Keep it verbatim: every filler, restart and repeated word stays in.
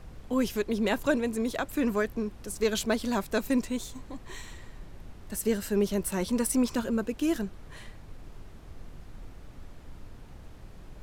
Oh, ich würde mich mehr freuen, wenn Sie mich abfüllen wollten. Das wäre schmeichelhafter, finde ich. Das wäre für mich ein Zeichen, dass Sie mich noch immer begehren.